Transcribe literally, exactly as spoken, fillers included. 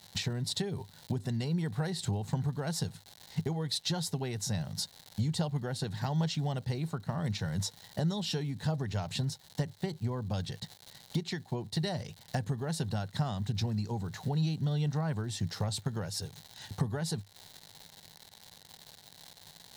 insurance too with the Name Your Price tool from Progressive. It works just the way it sounds. You tell Progressive how much you want to pay for car insurance, and they'll show you coverage options that fit your budget. Get your quote today at Progressive dot com to join the over twenty-eight million drivers who trust Progressive. Progressive.